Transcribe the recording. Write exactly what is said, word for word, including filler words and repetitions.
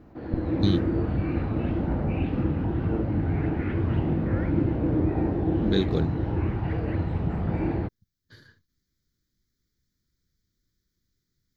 हुँ। बिल्कुल।